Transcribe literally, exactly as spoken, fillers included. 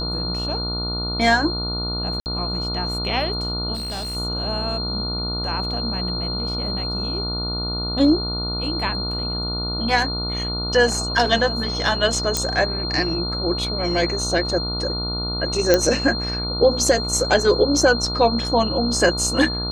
Wünsche. Ja. Dafür brauche ich das Geld und das ähm, darf dann meine männliche Energie mhm. in Gang bringen. Ja, das ja, erinnert das mich an das, was ein, ein Coach mir mal gesagt hat. Dieses Umsatz, also Umsatz kommt von Umsätzen.